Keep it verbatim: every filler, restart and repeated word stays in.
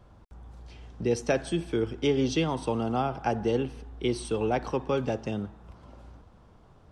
Des statues furent érigées en son honneur à Delphes et sur l'Acropole d'Athènes.